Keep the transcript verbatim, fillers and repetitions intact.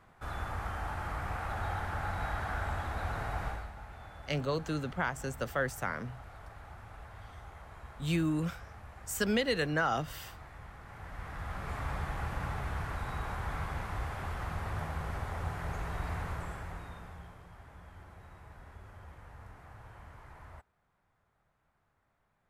and go through the process the first time. You submitted enough